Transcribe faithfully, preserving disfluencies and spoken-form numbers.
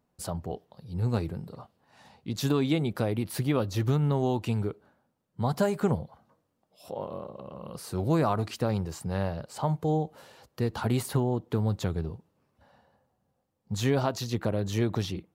散歩。犬がいるんだ。一度家に帰り、次は自分のウォーキング。また行くの？はあ、すごい歩きたいんですね。散歩って足りそうって思っちゃうけど。じゅうはちじからじゅうくじ。